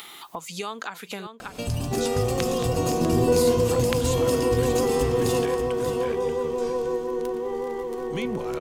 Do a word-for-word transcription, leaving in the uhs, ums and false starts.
of young African young Meanwhile,